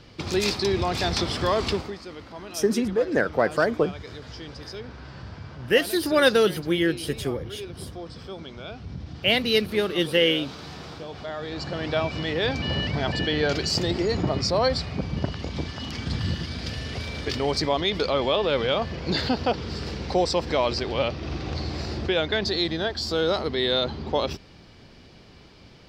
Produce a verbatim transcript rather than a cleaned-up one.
Please do like and subscribe. Feel free to have a comment. Since he's been there, quite frankly. This is one of those weird situations. Really looking forward to filming there. Andy Enfield is a... Gold barriers coming down for me here. I have to be a bit sneaky here, front side. A bit naughty by me, but oh well, there we are. Caught off guard, as it were. But yeah, I'm going to Ely next, so that would be uh, quite a...